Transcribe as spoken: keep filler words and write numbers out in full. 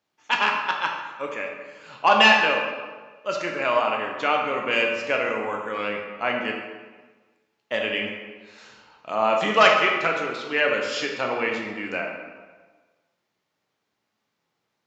Okay. On that note, let's get the hell out of here. John, go to bed. He's got to go to work early. I can get editing. Uh, if you'd like to get in touch with us, we have a shit ton of ways you can do that.